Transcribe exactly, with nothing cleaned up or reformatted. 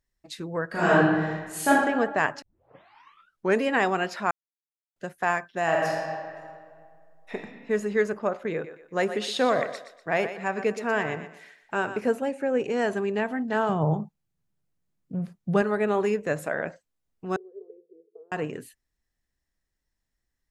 to work on something with that. Wendy and I want to talk the fact that here's a here's a quote for you. Life is short, right? Have a good time. Uh, because life really is, and we never know when we're going to leave this earth, when we're going to leave these bodies.